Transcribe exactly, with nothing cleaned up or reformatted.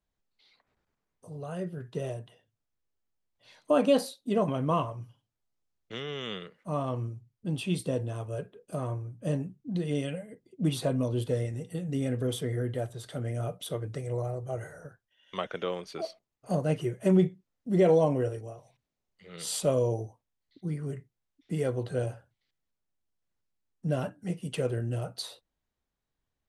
Alive or dead? Well, I guess, you know, my mom. Mm. Um, and she's dead now, but um, and the we just had Mother's Day, and the, the anniversary of her death is coming up, so I've been thinking a lot about her. My condolences. Oh, thank you. And we we got along really well, Mm. so we would be able to not make each other nuts.